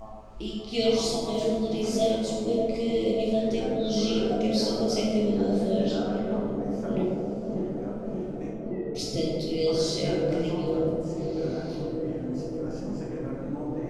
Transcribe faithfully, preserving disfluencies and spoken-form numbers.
e que hoje são mais valorizados porque a nível de tecnologia qualquer pessoa consegue ter uma boa voz. Portanto, eles é um bocadinho